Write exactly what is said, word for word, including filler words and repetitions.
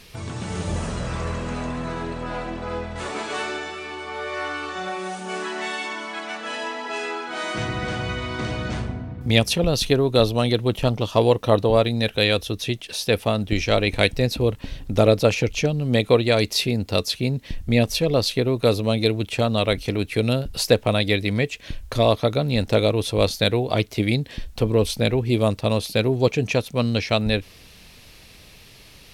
Միացյալ Աշխարհի գազբանգերության գլխավոր քարտուղարի ներկայացուցիչ Ստեֆան Դյուժարիք հայտնեց, որ դարաձաշրջան մեկօրյա այցի ընթացքին Միացյալ Աշխարհի գազբանգերության առաքելությունը Ստեփանագերդի մեջ քաղաքական ենթակառուցվածքներու, այդ թիվին դպրոցներու, հիվանդանոցներու ոչնչացման նշաններ